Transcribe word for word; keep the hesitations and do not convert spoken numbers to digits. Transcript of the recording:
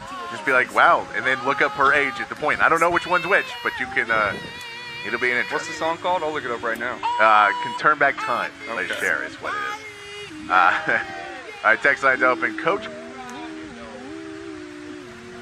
Just be like, wow, and then look up her age at the point. I don't know which one's which, but you can, uh, it'll be an interesting. What's the song called? I'll look it up right now. Uh, Can Turn Back Time by okay. Cher is what it is. Uh, all right, text line's open. Coach